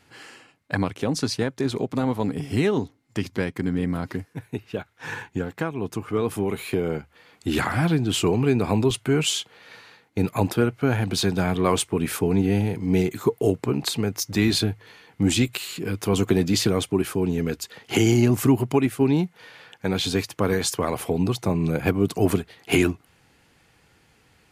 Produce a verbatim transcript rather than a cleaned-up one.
En Mark Janssens, jij hebt deze opname van heel dichtbij kunnen meemaken. Ja, ja Carlo, toch wel vorig uh, jaar in de zomer in de handelsbeurs in Antwerpen hebben zij daar Laus Polyphoniae mee geopend met deze muziek. Het was ook een editie Laus Polyphoniae met heel vroege polyfonie. En als je zegt Parijs twaalfhonderd, dan uh, hebben we het over heel